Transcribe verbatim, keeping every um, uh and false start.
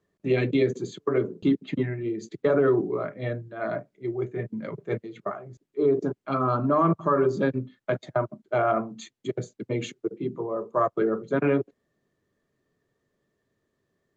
the idea is to sort of keep communities together uh, and uh, within within these ridings. It's a uh, nonpartisan attempt um, to just to make sure that people are properly represented.